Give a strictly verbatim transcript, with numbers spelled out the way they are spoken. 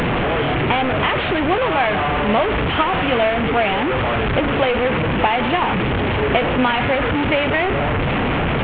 And actually, one of our most popular brands is Flavored by Ja. It's my personal favorite.